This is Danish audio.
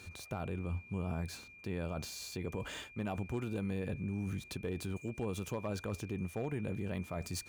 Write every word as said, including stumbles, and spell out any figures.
startelver mod Ajax. Det er jeg ret sikker på. Men apropos det der med, at nu er vi tilbage til rugbrød, så tror jeg faktisk også, det er lidt en fordel, at vi rent faktisk